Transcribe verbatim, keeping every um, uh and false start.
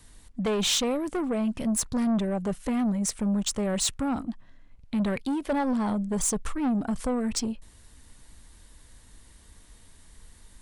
They share the rank and splendor of the families from which they are sprung, and are even allowed the supreme authority.